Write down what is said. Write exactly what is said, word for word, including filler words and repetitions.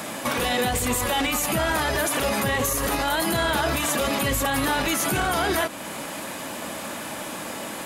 Πέρασες, κάνεις καταστροφές, ανάβεις φωτιές, ανάβεις κι όλα.